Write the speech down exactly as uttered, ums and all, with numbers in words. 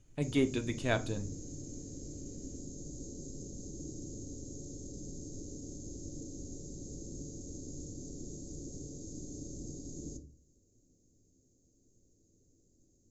I gaped at the captain.